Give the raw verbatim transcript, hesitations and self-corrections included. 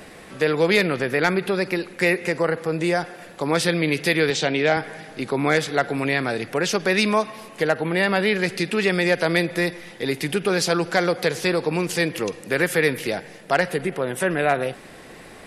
del Gobierno, desde el ámbito de que, que, que correspondía, como es el Ministerio de Sanidad y como es la Comunidad de Madrid. Por eso pedimos que la Comunidad de Madrid restituya inmediatamente el Instituto de Salud Carlos tercero como un centro de referencia para este tipo de enfermedades.